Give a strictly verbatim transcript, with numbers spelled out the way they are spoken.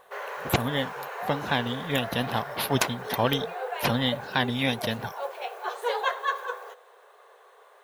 曾任封翰林院检讨，父亲曹立曾任翰林院检讨。